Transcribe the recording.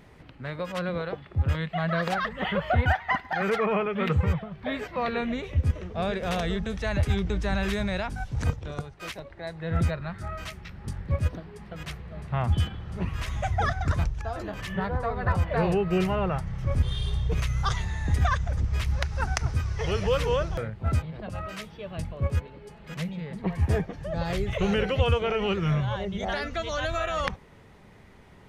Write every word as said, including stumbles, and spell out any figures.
मेरे को फॉलो करो रोहित मांडवकर मेरे को फॉलो करो प्लीज फॉलो मी। और यूट्यूब चैनल यूट्यूब चैनल भी है मेरा, तो उसको सब्सक्राइब जरूर करना। हाँ वो गोलमाल वाला बोल बोल बोल नहीं चाहिए गाइस, तुम मेरे को फॉलो करो बोल दो, को फॉलो करो।